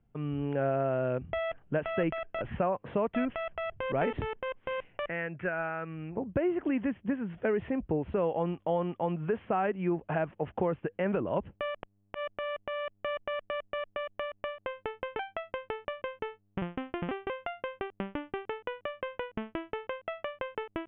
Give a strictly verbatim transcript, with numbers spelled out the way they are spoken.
um, uh, let's take a saw sawtooth, right? And um, well, basically this this is very simple. So on on on this side you have, of course, the envelope.